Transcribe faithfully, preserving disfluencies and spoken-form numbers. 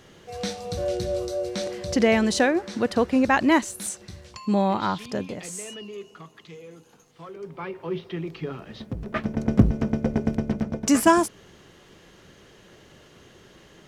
Today on the show, we're talking about nests. More after this. A lemonade cocktail followed by oyster liqueurs. Disaster.